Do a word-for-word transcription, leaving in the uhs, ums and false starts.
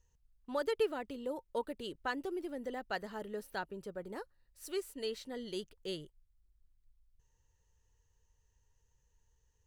మొదటి వాటిల్లో ఒకటి పంతొమ్మిది వందల పదహారులో స్థాపించబడిన స్విస్ నేషనల్ లీగ్ ఎ.